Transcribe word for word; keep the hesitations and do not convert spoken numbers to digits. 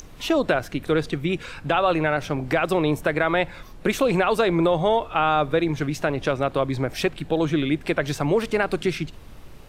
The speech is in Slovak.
Vaše otázky, ktoré ste vy dávali na našom Godzone Instagrame, prišlo ich naozaj mnoho a verím, že vystane čas na to, aby sme všetky položili Lidke, takže sa môžete na to tešiť